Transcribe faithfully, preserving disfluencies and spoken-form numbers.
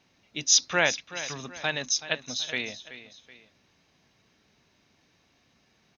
It spread through the planet's atmosphere.